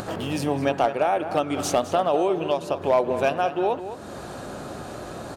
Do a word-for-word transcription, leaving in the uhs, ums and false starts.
de Desenvolvimento Agrário, Camilo Santana, hoje o nosso atual governador.